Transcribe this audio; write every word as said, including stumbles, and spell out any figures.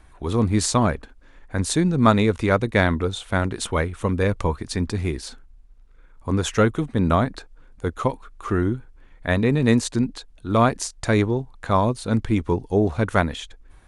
was on his side, and soon the money of the other gamblers found its way from their pockets into his. On the stroke of midnight the cock crew, and in an instant lights, table, cards, and people all had vanished,